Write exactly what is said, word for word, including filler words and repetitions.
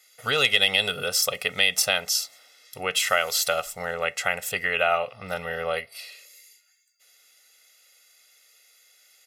really getting into this, like, it made sense, the witch trials stuff, and we were, like, trying to figure it out, and then we were like,